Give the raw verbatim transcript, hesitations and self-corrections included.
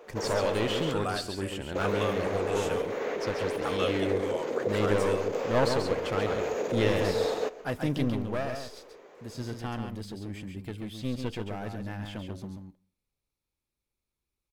consolidation or dissolution, and I mean in the whole world, such as the E U, NATO, and also with China. Yes. I think in the West, this is a time of dissolution because we've seen such a rise in nationalism